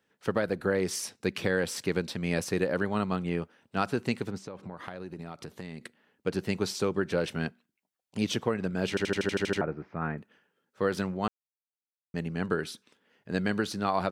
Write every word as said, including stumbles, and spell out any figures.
For by the grace, the charis given to me, I say to everyone among you, not to think of himself more highly than he ought to think, but to think with sober judgment, each according to the measure God has assigned. For as in one many members, and the members do not all have